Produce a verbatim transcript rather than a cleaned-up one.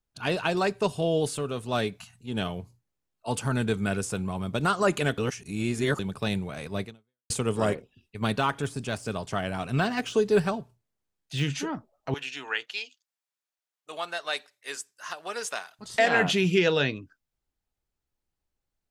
I, I like the whole sort of like, you know, alternative medicine moment, but not like in a easier McLean way, like in a sort of right. like, if my doctor suggested, I'll try it out. And that actually did help. Did you try? Would you do Reiki? The one that like is, what is that? What's energy that? Healing.